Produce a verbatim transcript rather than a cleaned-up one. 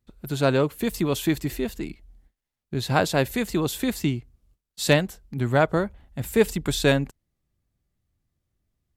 Toen zei hij ook, vijftig was vijftig vijftig. Dus hij zei vijftig was fifty Cent, de rapper, en fifty percent